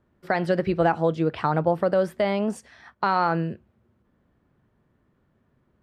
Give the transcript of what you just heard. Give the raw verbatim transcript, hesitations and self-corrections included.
Friends are the people that hold you accountable for those things. Um,